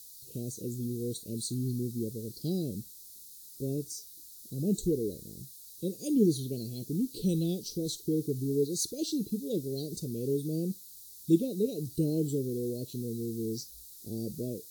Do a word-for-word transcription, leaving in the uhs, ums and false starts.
cast as the worst M C U movie of all time. But I'm on Twitter right now, and I knew this was going to happen. You cannot trust critic reviewers, especially people like Rotten Tomatoes, man. They got they got dogs over there watching their movies. Uh, but